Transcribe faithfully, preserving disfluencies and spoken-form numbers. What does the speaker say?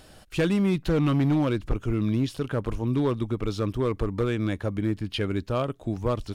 Fjalimit të nominuarit për kryeministër ka përfunduar duke prezantuar përbërjen e kabinetit qeveritar ku vartë